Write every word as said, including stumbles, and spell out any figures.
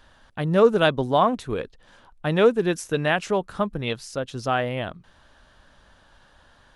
I know that I belong to it. I know that it's the natural company of such as I am.